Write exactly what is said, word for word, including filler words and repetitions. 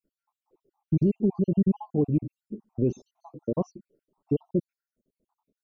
Il est aujourd'hui membre du groupe de Star Wars Clone Wars.